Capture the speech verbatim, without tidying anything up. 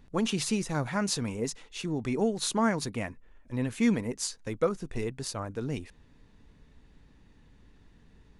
When she sees how handsome he is, she will be all smiles again, and in a few minutes they both appeared beside the leaf.